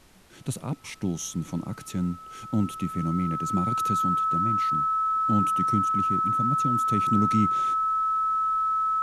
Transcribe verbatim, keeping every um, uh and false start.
Das Abstoßen von Aktien und die Phänomene des Marktes und der Menschen und die künstliche Informationstechnologie